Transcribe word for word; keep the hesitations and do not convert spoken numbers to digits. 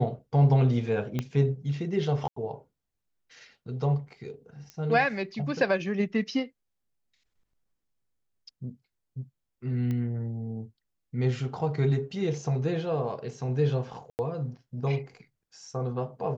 Bon, pendant l'hiver, il fait, il fait déjà froid. Donc, euh, ça ne... Ouais, f- mais du en coup, ça fait, va geler tes pieds. hmm, mais je crois que les pieds, elles sont déjà, elles sont déjà froides. Donc, ça ne va pas